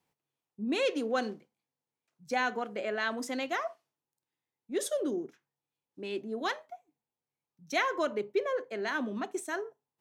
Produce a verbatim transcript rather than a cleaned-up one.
meeɗi wonde jagorde e laamu Sénégal. Youssou Ndour meeɗi wonde jagorde pinal e laamu Macky Sall.